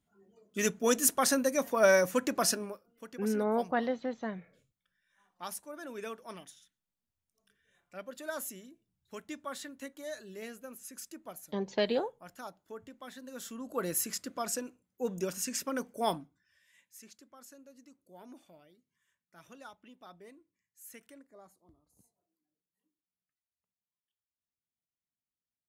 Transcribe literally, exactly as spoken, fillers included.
যদি পঁয়ত্রিশ পার্সেন্ট থেকে forty percent forty percent no ¿cuál es esa? Pass করবেন উইদাউট অনার্স। তারপর চলে আসি ফোর্টি পার্সেন্ট থেকে less than sixty percent. ¿En serio? অর্থাৎ ফোর্টি পার্সেন্ট থেকে শুরু করে সিক্সটি পার্সেন্ট অবধি, অর্থাৎ সিক্সটি পার্সেন্ট কম, সিক্সটি পার্সেন্টটা যদি কম হয় তাহলে আপনি পাবেন সেকেন্ড ক্লাস অনার্স।